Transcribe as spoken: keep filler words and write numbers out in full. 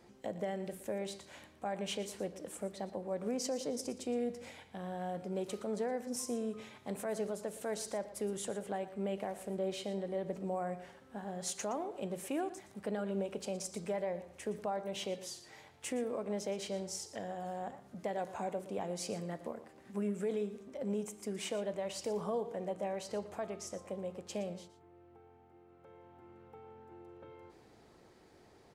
Uh, then the first partnerships with, for example, World Resource Institute, uh, the Nature Conservancy, and for us it was the first step to sort of like make our foundation a little bit more uh, strong in the field. We can only make a change together through partnerships, through organizations uh, that are part of the I U C N network. We really need to show that there's still hope and that there are still projects that can make a change.